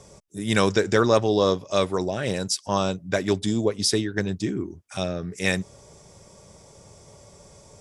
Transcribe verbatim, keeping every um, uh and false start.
you know, the, their level of, of reliance on that you'll do what you say you're going to do. Um, and